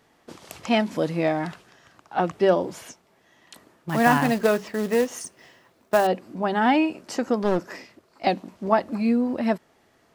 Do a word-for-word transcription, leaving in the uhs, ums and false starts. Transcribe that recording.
pamphlet here of bills. My We're God. not going to go through this, but when I took a look at what you have